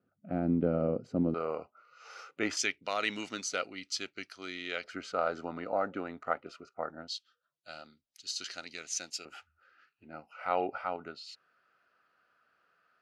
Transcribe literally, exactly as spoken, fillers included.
and uh, some of the basic body movements that we typically exercise when we are doing practice with partners, um, just to kind of get a sense of, you know, how how does